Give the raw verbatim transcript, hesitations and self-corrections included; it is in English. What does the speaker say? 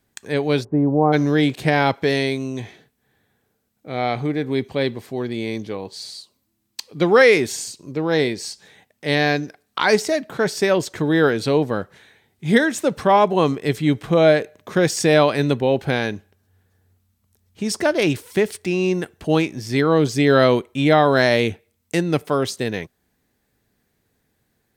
It was the one recapping. Uh, who did we play before the Angels? The Rays. The Rays. And I said Chris Sale's career is over. Here's the problem if you put Chris Sale in the bullpen. He's got a fifteen point oh oh E R A in the first inning.